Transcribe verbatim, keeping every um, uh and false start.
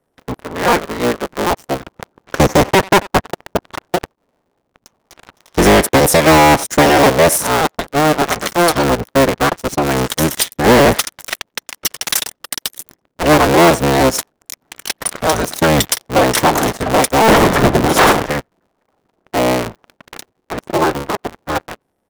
Is it expensive uh, trainer like this? Uh, uh, like four hundred thirty bucks or something each. Yeah. What annoys me is, well, this tree very combination like that. And I feel like